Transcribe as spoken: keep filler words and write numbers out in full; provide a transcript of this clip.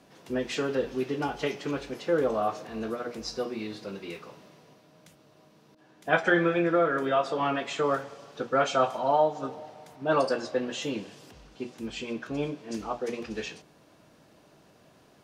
to make sure that we did not take too much material off and the rotor can still be used on the vehicle. After removing the rotor, we also want to make sure to brush off all the metal that has been machined. Keep the machine clean and in operating condition.